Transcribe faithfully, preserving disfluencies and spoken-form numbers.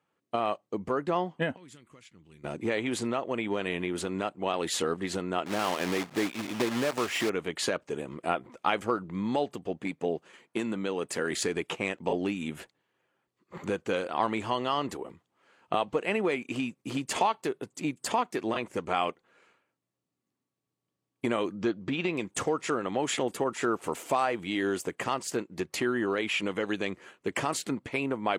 Uh, Bergdahl? Yeah. Oh, he's unquestionably not. Yeah, he was a nut when he went in. He was a nut while he served. He's a nut now. And they, they, they never should have accepted him. Uh, I've heard multiple people in the military say they can't believe that the Army hung on to him. Uh, but anyway, he, he talked he talked at length about, you know, the beating and torture and emotional torture for five years, the constant deterioration of everything, the constant pain of my